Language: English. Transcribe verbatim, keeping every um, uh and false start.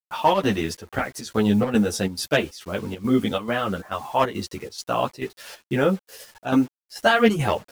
hard it is to practice when you're not in the same space, right? When you're moving around, and how hard it is to get started, you know? Um, so that really helped.